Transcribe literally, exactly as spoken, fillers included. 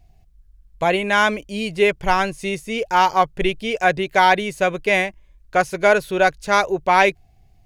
परिणाम ई जे फ्रान्सीसी आ अफ्रीकी अधिकारीसभकेँ कसगर सुरक्षा उपाय